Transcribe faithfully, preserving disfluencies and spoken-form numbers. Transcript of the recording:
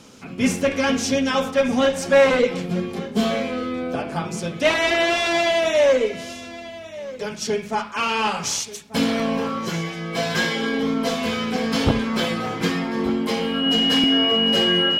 Bist du ganz schön auf dem Holzweg, da kamst du dich ganz schön verarscht.